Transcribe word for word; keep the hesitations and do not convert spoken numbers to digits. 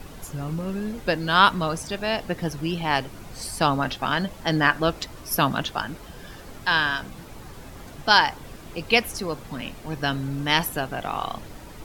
Some of it, but not most of it, because we had so much fun, and that looked so much fun. Um, but it gets to a point where the mess of it all